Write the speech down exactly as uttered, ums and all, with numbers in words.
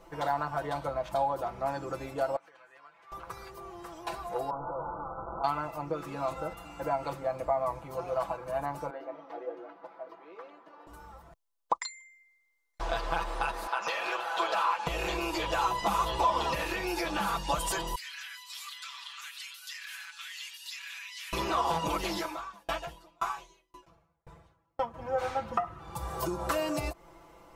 කරාන හරි අංකල් නැත්තම් ඔය දන්නවනේ දුර දී ගියාට පස්සේ වෙන දේමනේ. ඔව් අංකල්. ආන අංකල් තියෙනවා අංකල්. හැබැයි අංකල් කියන්න එපා මම කිව්වොත් දොර හරි නෑ නේ අංකල් ඒකනේ. හරි හරි අංකල්. නෙරුප්පුලා නෙරින්ගඩා පාපෝ නෙරින්ගනා පොස් නෝ මුඩියම දුකනේ